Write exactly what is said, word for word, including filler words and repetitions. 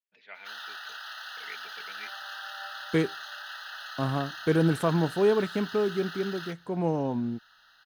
Te llevas un susto, porque te sorprendí. Pe ajá, pero en el Phasmophobia, por ejemplo, yo entiendo que es como